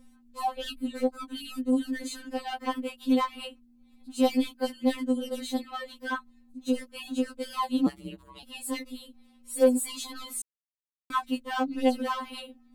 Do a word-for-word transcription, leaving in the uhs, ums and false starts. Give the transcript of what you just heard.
त्यावेळी लोकप्रिय दूरदर्शन कलाकार देखील आहे, ज्याने कन्नड दूरदर्शन मालिका जेवते जेवते मध्ये भूमिकेसाठी सेन्सेशनल हा किताब मिळवला आहे.